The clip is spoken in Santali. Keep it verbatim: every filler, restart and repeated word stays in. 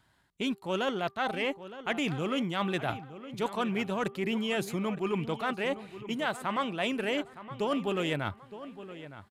ᱤᱧ ᱠᱚᱞᱟᱨ ᱞᱟᱛᱟᱨ ᱨᱮ ᱟᱹᱰᱤ ᱞᱚᱞᱚᱧ ᱧᱟᱢ ᱞᱮᱫᱟ ᱡᱚᱠᱷᱚᱱ ᱢᱤᱫ ᱦᱚᱲ ᱠᱤᱨᱤᱧᱤᱭᱟᱹ ᱥᱩᱱᱩᱢ ᱵᱩᱞᱩᱝ ᱫᱳᱠᱟᱱ ᱨᱮ ᱤᱧᱟᱹᱜ ᱥᱟᱢᱟᱝ ᱞᱟᱭᱤᱱ ᱨᱮᱭ ᱫᱚᱱ ᱵᱚᱞᱚᱭᱮᱱᱟ ᱾